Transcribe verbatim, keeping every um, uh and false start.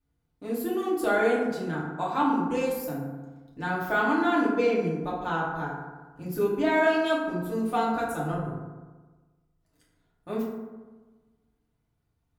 Nsunu ntɔre gyina ɔhamudeson na mframa no ano bɛmi papaapa nti obiara nya kuntum fa nkata no do.